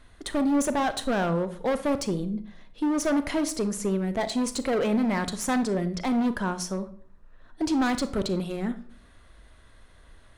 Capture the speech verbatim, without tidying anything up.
When he was about twelve or thirteen, he was on a coasting steamer that used to go in and out of Sunderland and Newcastle, and he might have put in here.